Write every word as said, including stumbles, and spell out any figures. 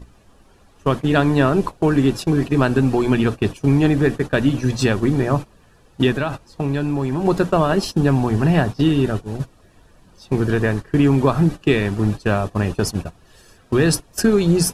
중학교 일 학년 코올리기 친구들끼리 만든 모임을 이렇게 중년이 될 때까지 유지하고 있네요. 얘들아, 송년 모임은 못했다만 신년 모임은 해야지 라고 친구들에 대한 그리움과 함께 문자 보내주셨습니다. 웨스트 이스트